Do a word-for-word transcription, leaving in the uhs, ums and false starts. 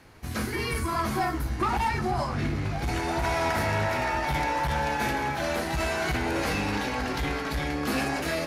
Please welcome Roy Ward.